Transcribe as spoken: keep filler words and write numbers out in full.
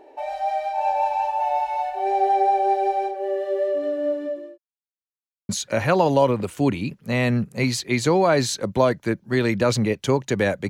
A hell of a lot of the footy, and he's he's always a bloke that really doesn't get talked about